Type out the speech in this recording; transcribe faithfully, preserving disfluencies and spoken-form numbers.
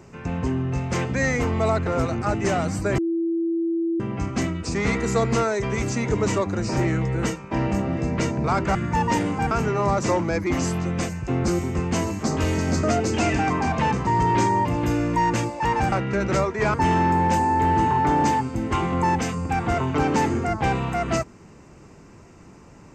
Ding malakal adia stek. Chica so night, di chica me so cresciuta. La canna non la so mai vista. Catedral di